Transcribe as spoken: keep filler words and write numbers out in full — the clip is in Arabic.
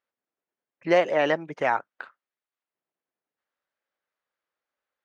تلاقي الإعلان بتاعك.